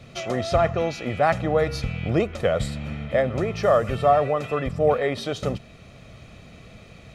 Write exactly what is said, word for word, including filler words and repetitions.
recycles, evacuates, leak tests, and recharges our one thirty-four A systems.